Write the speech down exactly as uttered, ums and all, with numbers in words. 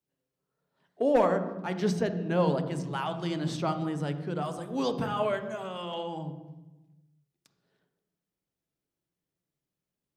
Or I just said no, like as loudly and as strongly as I could. I was like, willpower, no.